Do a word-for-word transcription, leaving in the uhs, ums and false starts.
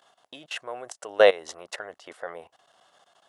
Each moment's delay is an eternity for me.